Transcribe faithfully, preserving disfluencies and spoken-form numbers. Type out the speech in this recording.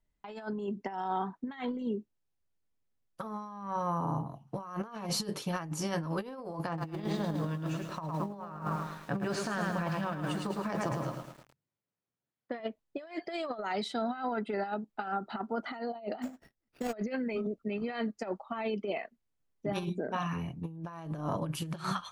还有你的耐力。哦，哇，那还是挺罕见的。我因为我感觉认识很多人都是跑步啊，要么就散步，还挺少人去做快走的。对，因为对于我来说的话，我觉得呃跑步太累了，所以我就宁宁愿走快一点，这样明子。白，明白的，我知道。